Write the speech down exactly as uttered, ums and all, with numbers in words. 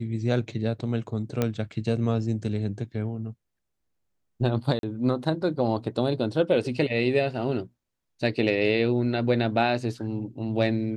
artificial que ya tome el control, ya que ya es más inteligente que uno. No, pues no tanto como que tome el control, pero sí que le dé ideas a uno. O sea, que le dé unas buenas bases, un, un buen